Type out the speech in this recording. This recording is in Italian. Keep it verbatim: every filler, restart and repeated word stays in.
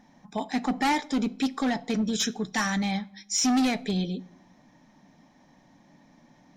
È coperto di piccole appendici cutanee, simili ai peli.